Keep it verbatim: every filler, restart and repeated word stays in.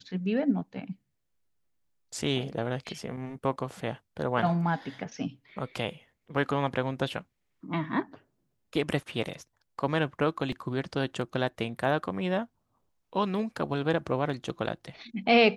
Street vive, no te... Sí, la verdad es que sí, un poco fea, pero bueno. Traumática, sí. Ok, voy con una pregunta yo. Ajá. ¿Qué prefieres? ¿Comer brócoli cubierto de chocolate en cada comida o nunca volver a probar el chocolate? Eh,